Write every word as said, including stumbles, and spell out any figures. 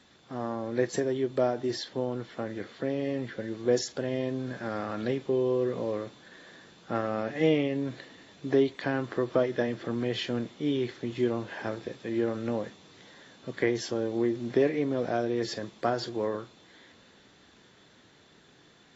Uh, let's say that you bought this phone from your friend, from your best friend, uh, neighbor, or uh, and they can provide that information if you don't have that, or you don't know it. Okay, so with their email address and password,